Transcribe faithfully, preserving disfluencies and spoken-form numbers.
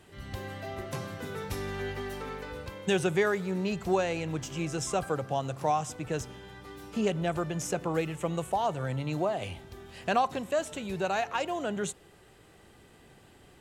There's a very unique way in which Jesus suffered upon the cross because he had never been separated from the Father in any way. And I'll confess to you that I, I don't understand